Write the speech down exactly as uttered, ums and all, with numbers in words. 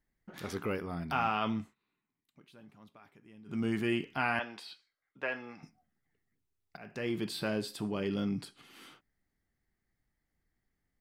That's a great line. Um, which then comes back at the end of the movie. And then uh, David says to Wayland,